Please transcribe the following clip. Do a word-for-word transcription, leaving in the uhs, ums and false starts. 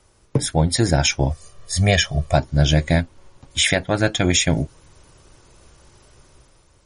Słońce zaszło, zmierzch upadł na rzekę i światła zaczęły się